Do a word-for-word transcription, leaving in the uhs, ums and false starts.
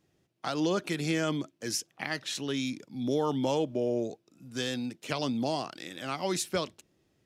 I look at him as actually more mobile than Kellen Mond. And, and I always felt